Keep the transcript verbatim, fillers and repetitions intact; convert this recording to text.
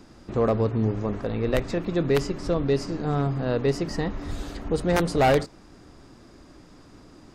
थोड़ा बहुत move on करेंगे। लेक्चर की जो बेसिक्स बेसिक बेसिक्स हैं उसमें हम स्लाइड्स